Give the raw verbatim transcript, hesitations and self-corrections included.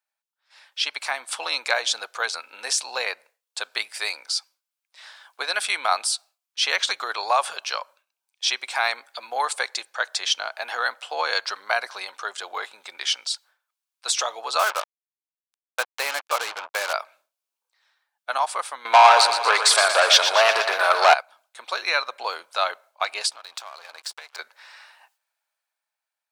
She became fully engaged in the present, and this led to big things. Within a few months, she actually grew to love her job. She became a more effective practitioner, and her employer dramatically improved her working conditions. The struggle was over. But then it got even better. An offer from Myers and Briggs Foundation landed in her lap, completely out of the blue, though I guess not entirely unexpected.